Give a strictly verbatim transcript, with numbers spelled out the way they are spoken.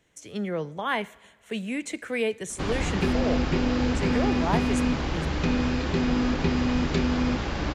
in your life for you to create the solution for. So your life is